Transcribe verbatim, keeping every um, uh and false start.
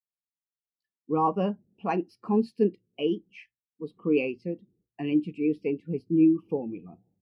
Rather, Planck's constant h was created and introduced into his new formula.